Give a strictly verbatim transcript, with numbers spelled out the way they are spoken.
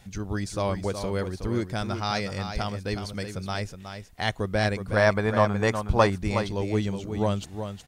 Drew Brees saw him whatsoever. Threw it kind of high, and, and Thomas Davis makes a nice acrobatic grab, and then on the next play, D'Angelo Williams runs runs